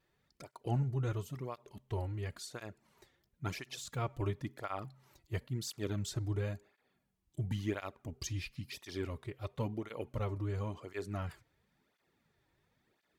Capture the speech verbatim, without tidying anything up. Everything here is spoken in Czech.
tak on bude rozhodovat o tom, jak se naše česká politika, jakým směrem se bude ubírat po příští čtyři roky. A to bude opravdu jeho hvězdná